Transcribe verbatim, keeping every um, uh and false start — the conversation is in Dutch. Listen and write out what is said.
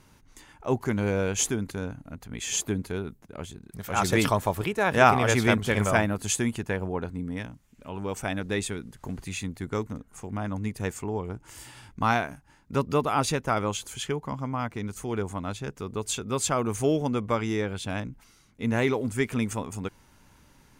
ook kunnen stunten. Tenminste, stunten. Als je, als je wint, is gewoon favoriet eigenlijk. Ja, in als je wint tegen Feyenoord, een stuntje tegenwoordig niet meer. Alhoewel Feyenoord deze de competitie natuurlijk ook volgens mij nog niet heeft verloren. Maar dat, dat A Z daar wel eens het verschil kan gaan maken in het voordeel van A Z. Dat, dat, dat zou de volgende barrière zijn in de hele ontwikkeling van, van de...